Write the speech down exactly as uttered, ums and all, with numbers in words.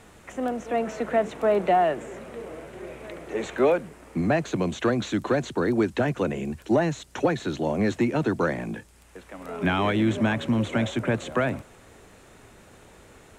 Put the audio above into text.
Maximum Strength Sucrete Spray does. Tastes good. Maximum Strength Sucrete Spray with diclonine lasts twice as long as the other brand. Now I use Maximum Strength Sucrete Spray.